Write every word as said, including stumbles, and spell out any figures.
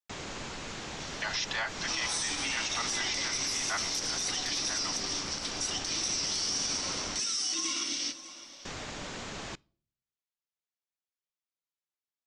Er stärkte gegen den Widerstand der Sterne die landesöstliche Stellung.